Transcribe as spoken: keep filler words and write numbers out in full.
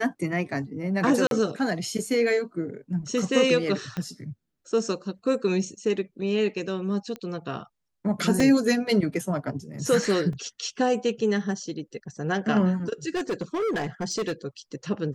なってない感じね。なんかちょっとかなり姿勢がよく、なんかかっこよく見える走ってる。そうそう、かっこよく見せる、見えるけど、まあちょっとなんか、まあ、風を前面に受けそうな感じね。そうそう、機械的な走りっていうかさ、なんか、どっちかというと本来走るときって多分